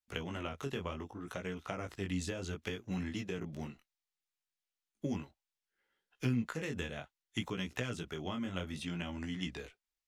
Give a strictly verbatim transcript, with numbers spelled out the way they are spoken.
împreună la câteva lucruri care îl caracterizează pe un lider bun. unu. Încrederea îi conectează pe oameni la viziunea unui lider.